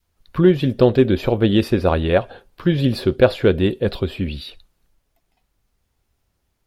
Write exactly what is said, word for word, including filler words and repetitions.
Plus il tentait de surveiller ses arrières, plus il se persuadait être suivi.